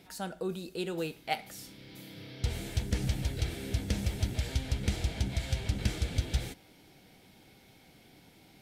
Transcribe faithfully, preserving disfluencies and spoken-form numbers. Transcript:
on O D eight oh eight X.